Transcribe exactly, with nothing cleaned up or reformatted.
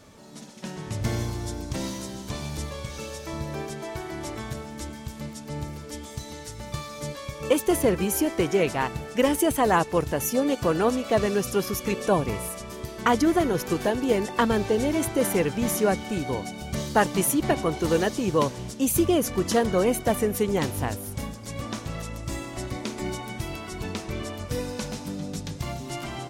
Este servicio te llega gracias a la aportación económica de nuestros suscriptores. Ayúdanos tú también a mantener este servicio activo. Participa con tu donativo y sigue escuchando estas enseñanzas.